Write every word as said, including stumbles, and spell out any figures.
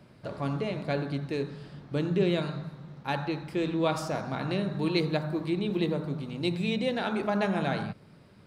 Tak condemn kalau kita benda yang ada keluasan, makna boleh berlaku gini, boleh berlaku gini. Negeri dia nak ambil pandangan lain.